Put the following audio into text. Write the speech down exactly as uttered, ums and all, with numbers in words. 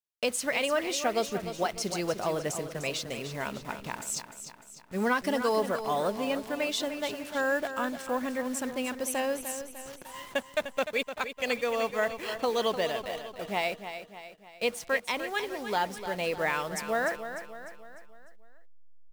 It's for anyone who struggles with what to do with all of this information that you hear on the podcast. I mean, we're not going to go over all of the information that you've heard on four hundred and something episodes. We're going to go over a little bit of it, okay? It's for anyone who loves Brené Brown's work